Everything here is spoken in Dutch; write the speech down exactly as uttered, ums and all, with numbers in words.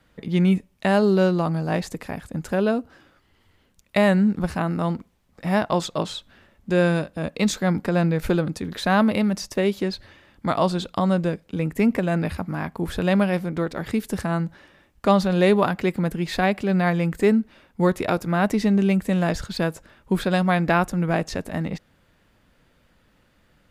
je niet ellenlange lijsten krijgt in Trello. En we gaan dan, hè, als, als de uh, Instagram-kalender vullen we natuurlijk samen in met z'n tweetjes. Maar als dus Anne de LinkedIn-kalender gaat maken, hoeft ze alleen maar even door het archief te gaan. Kan ze een label aanklikken met recyclen naar LinkedIn. Wordt die automatisch in de LinkedIn-lijst gezet. Hoeft ze alleen maar een datum erbij te zetten en is